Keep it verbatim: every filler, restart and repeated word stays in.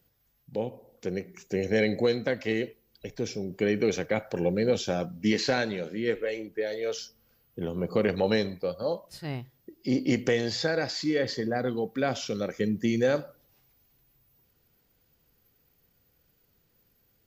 vos tenés, tenés que tener en cuenta que esto es un crédito que sacás por lo menos a diez años, diez, veinte años en los mejores momentos, ¿no? Sí. Y, y pensar así a ese largo plazo en la Argentina